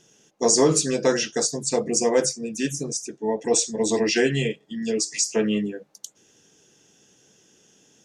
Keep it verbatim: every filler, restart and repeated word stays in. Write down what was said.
Позвольте мне также коснуться образовательной деятельности по вопросам разоружения и нераспространения.